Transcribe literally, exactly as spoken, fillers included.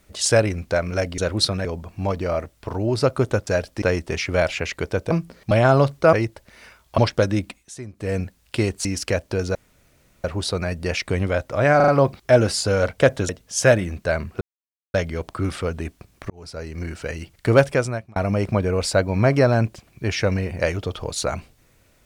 szerintem leghuszonegyedik jobb magyar prózakötetet és verses kötetem ajánlotta, most pedig szintén kétezer-huszonegyes könyvet ajánlok. Először kétezer-egy szerintem legjobb külföldi prózai művei következnek, már amelyik Magyarországon megjelent, és ami eljutott hozzám.